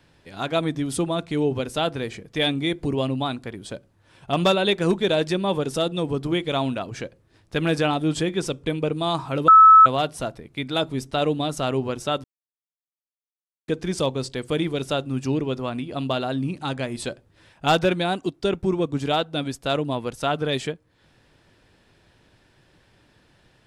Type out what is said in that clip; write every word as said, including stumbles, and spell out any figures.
આગામી દિવસોમાં કેવો વરસાદ રહેશે તે અંગે પૂર્વાનુમાન કર્યું છે. અંબાલાલે કહ્યું કે રાજ્યમાં વરસાદનો વધુ એક રાઉન્ડ આવશે. તેમણે જણાવ્યું છે કે સપ્ટેમ્બરમાં હળવા પ્રવાહ સાથે કેટલાક વિસ્તારોમાં સારો વરસાદ એકત્રીસ ઓગસ્ટે ફરી વરસાદનું જોર વધવાની અંબાલાલની આગાહી છે. આ દરમિયાન ઉત્તર પૂર્વ ગુજરાતના વિસ્તારોમાં વરસાદ રહેશે.